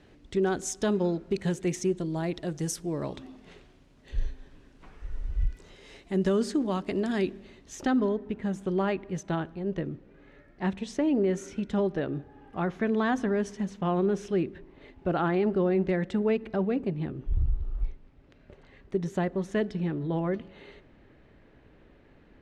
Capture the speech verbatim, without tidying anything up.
Do not stumble because they see the light of this world. And those who walk at night stumble because the light is not in them. After saying this, he told them, Our friend Lazarus has fallen asleep, but I am going there to wake, awaken him. The disciples said to him, Lord,